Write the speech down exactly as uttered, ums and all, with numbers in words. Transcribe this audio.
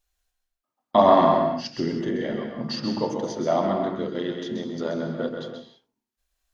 Ah, stöhnte er und schlug auf das lärmende Gerät neben seinem Bett.